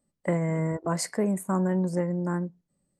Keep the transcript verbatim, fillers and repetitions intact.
Eee, başka insanların üzerinden